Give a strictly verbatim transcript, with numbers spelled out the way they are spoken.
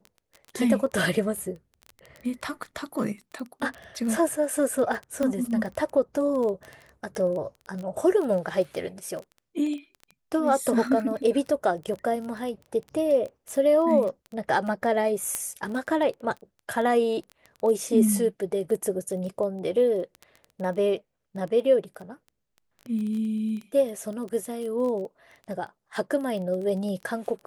聞いたことあります？え、タコ、タコです。タコ。あ、違う。そうそうそうそう。あ、そうです。なんかタコと、あと、あの、ホルモンが入ってるんですよ。え、美と、あと味しそう。他のエビとか魚介も入ってて、それはい。をなんか甘辛いス、甘辛い、ま、辛い美味しいスーうん。プでぐつぐつ煮込んでる鍋、鍋料理かな。えー、で、その具材を、なんか白米の上に韓国